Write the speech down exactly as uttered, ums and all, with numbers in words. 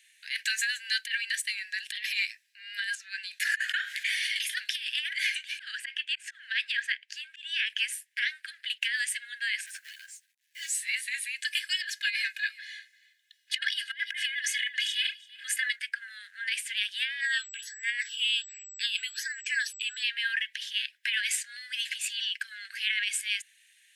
Entonces no terminas teniendo el traje más bonito. Es lo que he aprendido, o sea, que tiene su maña. O sea, ¿quién diría que es tan complicado ese mundo de esos juegos? Sí, sí, sí. ¿Tú qué juegas, por ejemplo? Yo igual prefiero los R P G, justamente como una historia guiada, un personaje. Eh, me gustan mucho los M M O R P G, pero es muy difícil como mujer a veces